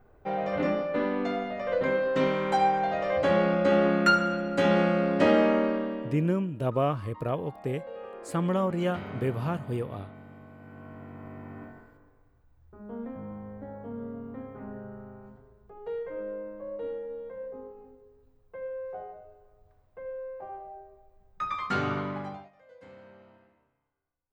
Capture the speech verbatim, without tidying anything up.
ᱫᱤᱱᱟᱹᱢ ᱫᱟᱵᱟ ᱦᱮᱯᱨᱟᱣ ᱚᱠᱛᱮ ᱥᱟᱢᱲᱟᱣ ᱨᱮᱭᱟᱜ ᱵᱮᱣᱦᱟᱨ ᱦᱳᱭᱳᱜᱼᱟ ᱾